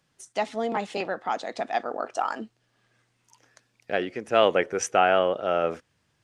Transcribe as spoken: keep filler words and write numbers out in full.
It's definitely my favorite project I've ever worked on. Yeah, you can tell like the style of